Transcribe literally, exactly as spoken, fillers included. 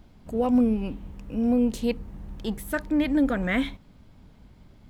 กูว่ามึงมึงคิดอีกสักนิดนึงก่อนไหม